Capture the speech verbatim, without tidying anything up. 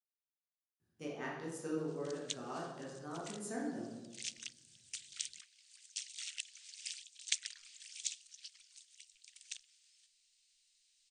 They act as though the Word of God does not concern them.